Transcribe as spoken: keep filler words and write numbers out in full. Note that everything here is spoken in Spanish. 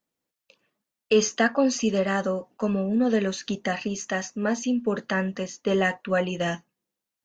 Está considerado como uno de los guitarristas más importantes de la actualidad.